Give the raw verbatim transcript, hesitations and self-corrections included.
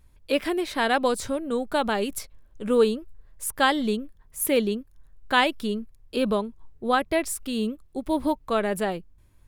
এখানে সারা বছর নৌকা বাইচ, রোয়িং, স্কাললিং, সেলিং, কায়কিং এবং ওয়াটার স্কিইং উপভোগ করা যায়।